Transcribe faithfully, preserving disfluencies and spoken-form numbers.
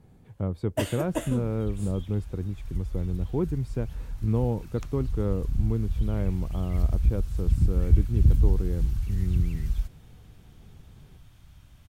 Все прекрасно, на одной страничке мы с вами находимся, но как только мы начинаем а, общаться с людьми, которые м,